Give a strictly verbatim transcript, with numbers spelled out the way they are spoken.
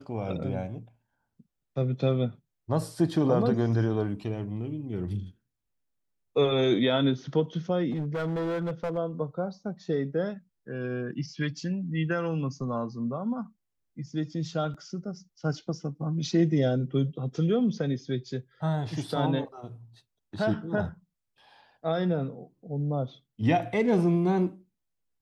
vardı Ee, yani. tabii tabii. Nasıl seçiyorlar da Ama gönderiyorlar ülkeler bunları bilmiyorum. e, yani Spotify izlenmelerine falan bakarsak şeyde e, İsveç'in lider olması lazımdı ama İsveç'in şarkısı da saçma sapan bir şeydi yani. Duy- Hatırlıyor musun sen İsveç'i? Ha, şu Üç tane. Salva'da şey Heh değil heh, mi? aynen o- onlar. Ya en azından